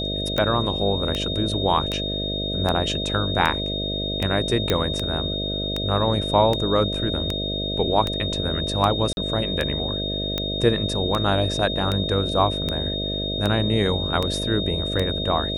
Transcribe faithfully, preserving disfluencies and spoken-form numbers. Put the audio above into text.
It's better on the whole that I should lose a watch than that I should turn back. And I did go into them, not only followed the road through them, but walked into them until I wasn't frightened anymore. Did it until one night I sat down and dozed off in there. Then I knew I was through being afraid of the dark.